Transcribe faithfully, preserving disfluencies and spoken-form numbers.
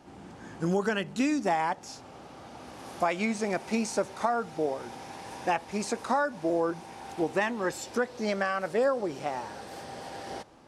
And we're going to do that by using a piece of cardboard. That piece of cardboard will then restrict the amount of air we have.